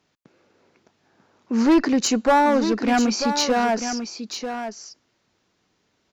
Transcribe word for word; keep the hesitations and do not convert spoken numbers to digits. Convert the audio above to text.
выключи паузу прямо сейчас